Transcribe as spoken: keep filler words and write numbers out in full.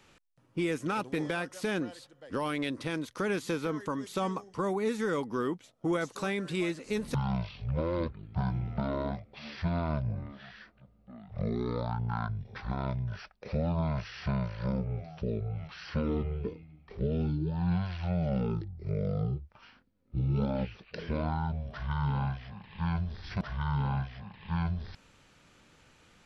He has not been back since, drawing intense criticism from some pro-Israel groups who have claimed he is insufficient.